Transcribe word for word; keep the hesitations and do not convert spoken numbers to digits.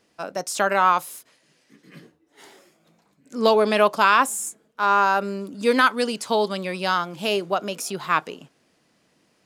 uh, that started off lower middle class, um, you're not really told when you're young, hey, what makes you happy?